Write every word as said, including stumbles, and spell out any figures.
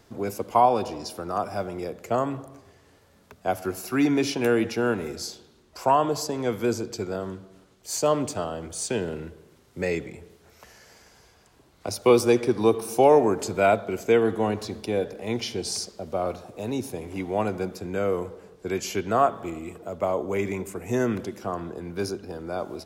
with apologies for not having yet come, after three missionary journeys, promising a visit to them sometime soon, maybe. I suppose they could look forward to that, but if they were going to get anxious about anything, he wanted them to know that it should not be about waiting for him to come and visit him. That was